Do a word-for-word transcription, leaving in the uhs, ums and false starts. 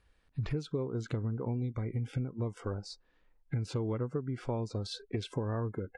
and his will is governed only by infinite love for us, and so whatever befalls us is for our good.